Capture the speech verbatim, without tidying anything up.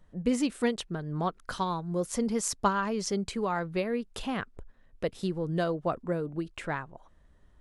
Busy Frenchman Montcalm will send his spies into our very camp, but he will know what road we travel.